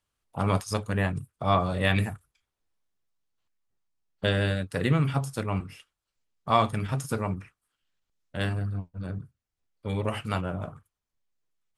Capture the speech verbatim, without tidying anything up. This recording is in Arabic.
على ما اتذكر يعني اه يعني آه تقريبا محطة الرمل. اه كان محطة الرمل. آه ورحنا